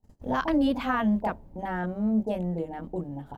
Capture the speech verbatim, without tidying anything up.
แล้วอันนี้ทานกับน้ำเย็นหรือน้ำอุ่นนะคะ